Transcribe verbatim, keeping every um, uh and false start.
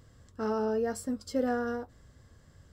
Já jsem včera